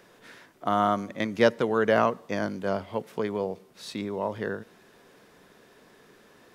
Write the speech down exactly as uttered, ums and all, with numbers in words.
um, and get the word out, and uh, hopefully we'll see you all here